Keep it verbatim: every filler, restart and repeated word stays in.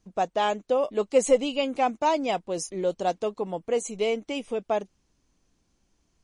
Pa tanto lo que se diga en campaña, pues lo trató como presidente y fue parte